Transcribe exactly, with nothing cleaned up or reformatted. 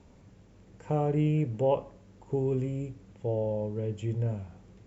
Carli bought for Reginal